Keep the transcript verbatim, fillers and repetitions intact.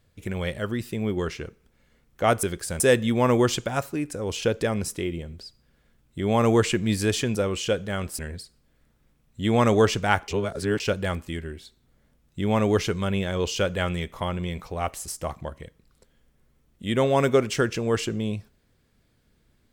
taken away everything we worship. God's civic center said, you want to worship athletes? I will shut down the stadiums. You want to worship musicians? I will shut down sinners. You want to worship actors? Shut down theaters. You want to worship money? I will shut down the economy and collapse the stock market. You don't want to go to church and worship me?